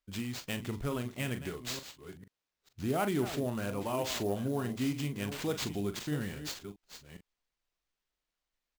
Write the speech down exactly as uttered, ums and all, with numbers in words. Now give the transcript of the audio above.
and compelling anecdotes. The audio format allows for a more engaging and flexible experience.